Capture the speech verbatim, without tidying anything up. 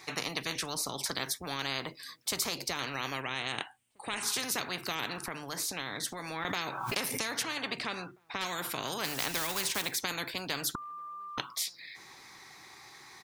the individual sultanates wanted to take down Rama Raya. Questions that we've gotten from listeners were more about if they're trying to become powerful and, and they're always trying to expand their kingdoms,